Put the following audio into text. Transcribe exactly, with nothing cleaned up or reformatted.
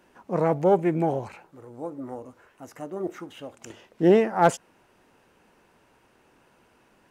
رباب مار. رباب مار. از کدام چوب ساختی؟ این از